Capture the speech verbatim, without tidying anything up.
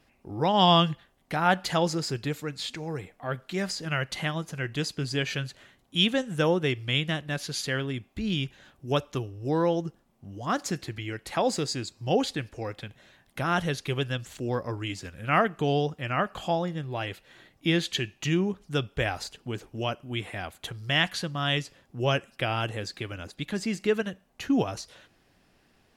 Wrong. God tells us a different story. Our gifts and our talents and our dispositions, even though they may not necessarily be what the world wants it to be or tells us is most important, God has given them for a reason. And our goal and our calling in life is to do the best with what we have, to maximize what God has given us, because he's given it to us.